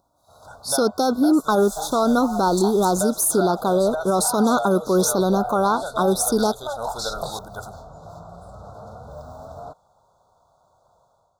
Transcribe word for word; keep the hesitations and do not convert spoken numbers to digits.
ছটা ভীম আৰু ছন অফ বালি ৰাজীৱ চিলাকাৰে ৰচনা আৰু পৰিচালনা কৰা আৰু চিলাক